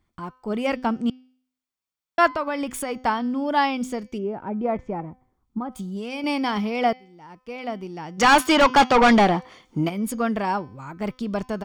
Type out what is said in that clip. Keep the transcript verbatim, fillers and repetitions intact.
ಆ courier company ಜಾಗ ತೊಗೊಳ್ಳಿಕ್ ಸೈತ ನೂರಾ ಎಂಟ್ ಸರ್ತಿ ಅಡ್ಯಾಡ್ಸ್ಯಾರ ಮತ್ ಏನೇನ ಹೇಳದಿಲ್ಲ ಕೇಳದಿಲ್ಲ ಜಾಸ್ತಿ ರೊಕ್ಕ ತೊಗೊಂಡಾರ ನೆನ್ಸ್ಗೊಂಡ್ರ ವಾಗರ್ಕಿ ಬರ್ತದ.